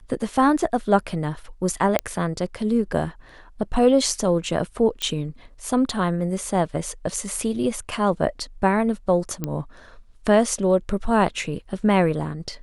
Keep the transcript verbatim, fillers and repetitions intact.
that the founder of Luckenough was Alexander Kaluga, a Polish soldier of fortune, sometime in the service of Cecilius Calvert, Baron of Baltimore, First Lord Proprietary of Maryland.